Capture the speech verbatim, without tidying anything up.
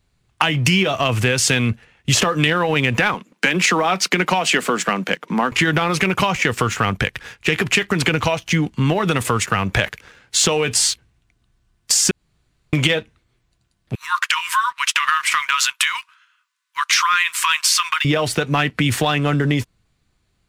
idea of this, and you start narrowing it down. Ben Sherratt's going to cost you a first-round pick. Mark Giordano's going to cost you a first-round pick. Jacob Chychrun's going to cost you more than a first-round pick. So it's get worked over, which Doug Armstrong doesn't do, or try and find somebody else that might be flying underneath